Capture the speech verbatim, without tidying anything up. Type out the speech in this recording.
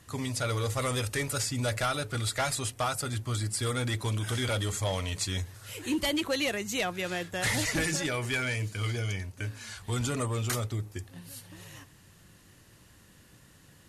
Cominciare, volevo fare un'avvertenza sindacale per lo scarso spazio a disposizione dei conduttori radiofonici. Intendi quelli in regia, ovviamente. Regia, ovviamente, ovviamente. Buongiorno, buongiorno a tutti.